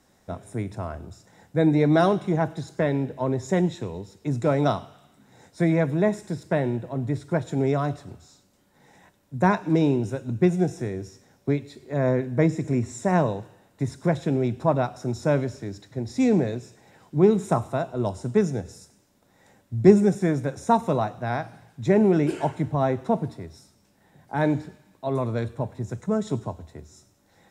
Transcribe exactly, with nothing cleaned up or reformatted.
up three times, then the amount you have to spend on essentials is going up. So you have less to spend on discretionary items. That means that the businesses which uh, basically sell discretionary products and services to consumers will suffer a loss of business. Businesses that suffer like that generally occupy properties, and a lot of those properties are commercial properties.